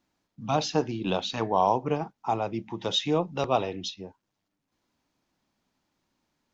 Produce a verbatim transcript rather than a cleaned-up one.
Va cedir la seua obra a la Diputació de València.